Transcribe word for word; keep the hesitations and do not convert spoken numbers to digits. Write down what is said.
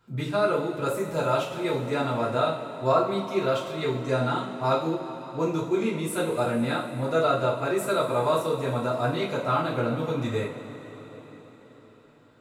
ಬಿಹಾರವು ಪ್ರಸಿದ್ಧ ರಾಷ್ಟ್ರೀಯ ಉದ್ಯಾನವಾದ ವಾಲ್ಮೀಕಿ ರಾಷ್ಟ್ರೀಯ ಉದ್ಯಾನ ಹಾಗೂ ಒಂದು ಹುಲಿ ಮೀಸಲು ಅರಣ್ಯ ಮೊದಲಾದ ಪರಿಸರ ಪ್ರವಾಸೋದ್ಯಮದ ಅನೇಕ ತಾಣಗಳನ್ನು ಹೊಂದಿದೆ.